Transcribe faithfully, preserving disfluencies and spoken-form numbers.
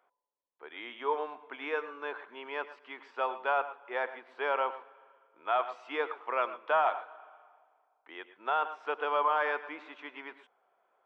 Прием пленных немецких солдат и офицеров на всех фронтах пятнадцатого мая тысяча девятьсот